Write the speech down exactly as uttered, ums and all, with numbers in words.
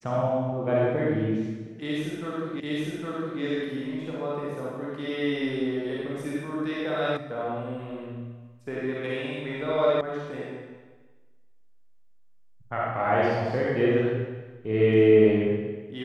São lugares perdidos. Esse português, esse português aqui me chamou a atenção porque ele é conhecido por ter canais, então seria bem, bem da hora, pode ter. Rapaz, com certeza. E E